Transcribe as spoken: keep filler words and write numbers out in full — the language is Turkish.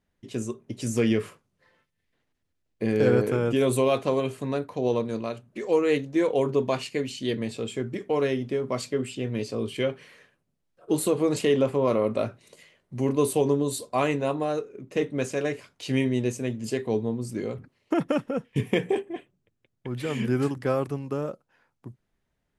İki, z- iki zayıf. Evet, Ee, evet. dinozorlar tarafından kovalanıyorlar. Bir oraya gidiyor, orada başka bir şey yemeye çalışıyor. Bir oraya gidiyor, başka bir şey yemeye çalışıyor. Usopp'un şey lafı var orada. Burada sonumuz aynı ama tek mesele kimin midesine gidecek olmamız diyor. Hocam Little Garden'da bu